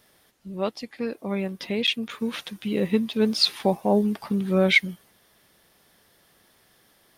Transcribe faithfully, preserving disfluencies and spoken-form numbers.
Vertical orientation proved to be a hindrance for home conversion.